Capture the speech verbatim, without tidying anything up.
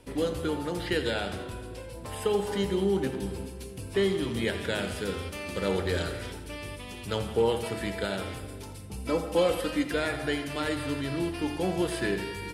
Enquanto eu não chegar, sou filho único, tenho minha casa para olhar. Não posso ficar, não posso ficar nem mais um minuto com você.